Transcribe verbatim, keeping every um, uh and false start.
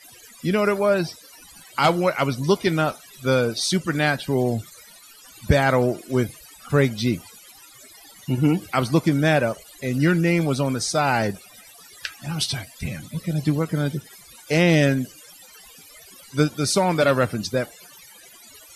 You know what it was? I, w- I was looking up the Supernatural battle with Craig G. Mm-hmm. I was looking that up, and your name was on the side. And I was like, damn, what can I do? What can I do? And the the song that I referenced, that